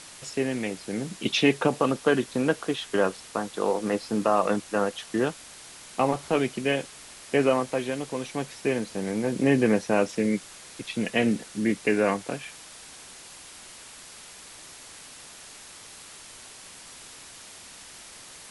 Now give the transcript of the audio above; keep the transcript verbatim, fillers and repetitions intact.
serin mevsimin. İçerik kapanıklar için de kış biraz sanki o mevsim daha ön plana çıkıyor. Ama tabii ki de dezavantajlarını konuşmak isterim seninle. Neydi mesela senin için en büyük dezavantaj?